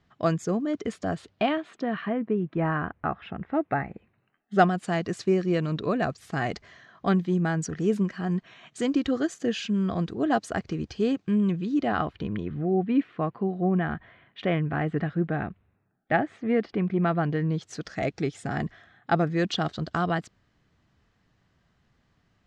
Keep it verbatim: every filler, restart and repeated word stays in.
Und somit ist das erste halbe Jahr auch schon vorbei. Sommerzeit ist Ferien- und Urlaubszeit. Und wie man so lesen kann, sind die touristischen und Urlaubsaktivitäten wieder auf dem Niveau wie vor Corona, stellenweise darüber. Das wird dem Klimawandel nicht zuträglich sein, aber Wirtschaft und Arbeitsplätze